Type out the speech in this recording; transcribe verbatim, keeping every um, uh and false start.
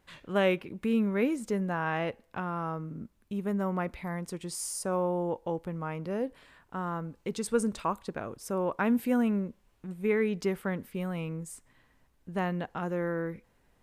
like being raised in that, um, even though my parents are just so open-minded, um, it just wasn't talked about. So I'm feeling very different feelings than other